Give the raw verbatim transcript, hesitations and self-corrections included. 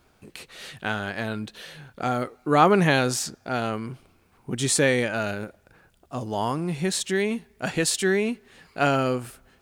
Uh, and uh, Robin has, um, would you say, uh, a long history, a history of